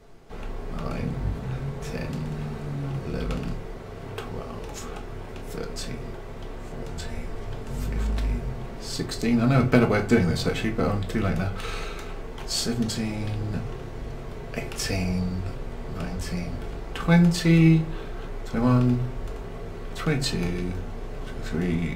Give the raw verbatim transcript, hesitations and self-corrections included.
nine, ten, eleven, twelve, thirteen, fourteen, fifteen, sixteen. I know a better way of doing this actually, but I'm too late now. seventeen, eighteen, nineteen, twenty, twenty-one, twenty-two, twenty-three,